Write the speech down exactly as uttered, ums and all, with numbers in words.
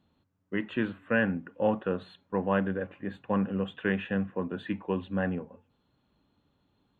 Ritchie's friend Otis provided at least one illustration for the sequel's manual.